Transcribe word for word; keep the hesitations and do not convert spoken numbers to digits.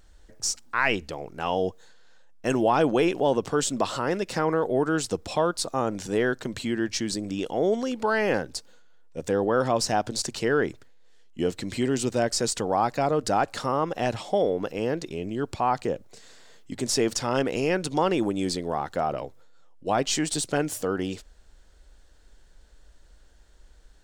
I don't know. And why wait while the person behind the counter orders the parts on their computer, choosing the only brand that their warehouse happens to carry? You have computers with access to rock auto dot com at home and in your pocket. You can save time and money when using Rock Auto. Why choose to spend thirty